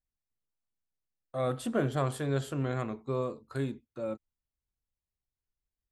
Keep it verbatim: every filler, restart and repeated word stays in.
呃，基本上现在市面上的歌可以的。